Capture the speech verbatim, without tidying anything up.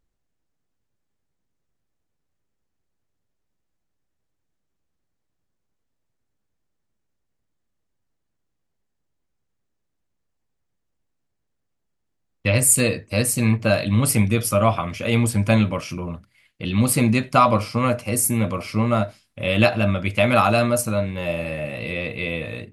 تحس تحس ان انت الموسم ده بصراحة مش اي موسم تاني لبرشلونة. الموسم ده بتاع برشلونة، تحس ان برشلونة آه لا لما بيتعمل عليها مثلا آه آه